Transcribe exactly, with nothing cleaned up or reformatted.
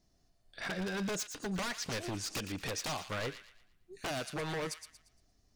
The blacksmith is going to be pissed off, right? Yeah, it's one more